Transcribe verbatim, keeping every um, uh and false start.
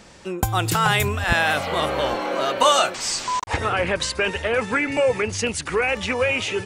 On time as, well, uh, bugs. I have spent every moment since graduation